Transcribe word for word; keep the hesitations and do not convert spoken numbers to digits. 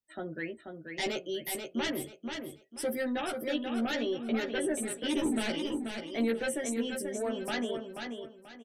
hungry, hungry, and it eats and it money, eats money. So if you're not so if making you're not money, money and your business is eating money, money, and your business and your needs business more needs money, more money,